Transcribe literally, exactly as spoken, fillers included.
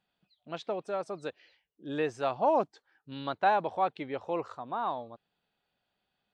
מה שאתה רוצה לעשות זה לזהות מתי הבחורה כביכול חמה, או